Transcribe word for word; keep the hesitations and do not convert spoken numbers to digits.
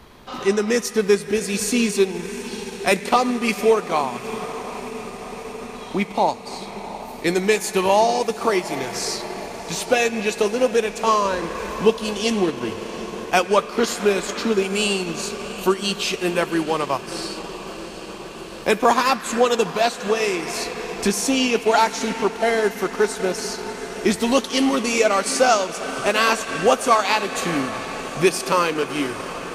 in the midst of this busy season and come before God. We pause in the midst of all the craziness to spend just a little bit of time looking inwardly at what Christmas truly means for each and every one of us. And perhaps one of the best ways to see if we're actually prepared for Christmas is to look inwardly at ourselves and ask, what's our attitude this time of year?